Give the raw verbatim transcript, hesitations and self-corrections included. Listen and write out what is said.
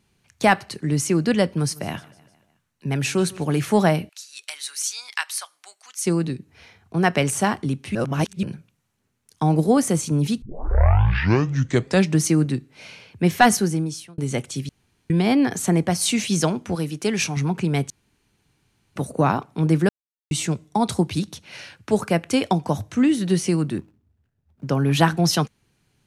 captent le C O deux de l'atmosphère. Même chose pour les forêts, qui elles aussi absorbent beaucoup de C O deux. On appelle ça les puits brachiens. En gros, ça signifie du captage de C O deux. Mais face aux émissions des activités humaines, ça n'est pas suffisant pour éviter le changement climatique. Pourquoi ? On développe une solution anthropique pour capter encore plus de C O deux. Dans le jargon scientifique,